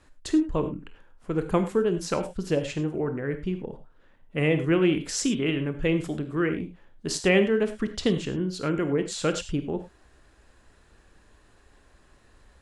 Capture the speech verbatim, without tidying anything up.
too potent for the comfort and self-possession of ordinary people, and really exceeded in a painful degree the standard of pretensions under which such people